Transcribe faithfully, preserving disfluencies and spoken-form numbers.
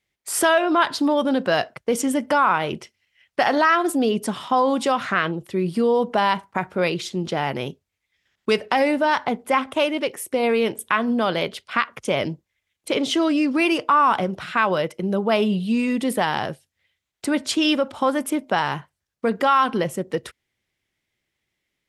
So much more than a book, this is a guide that allows me to hold your hand through your birth preparation journey. With over a decade of experience and knowledge packed in to ensure you really are empowered in the way you deserve to achieve a positive birth, regardless of the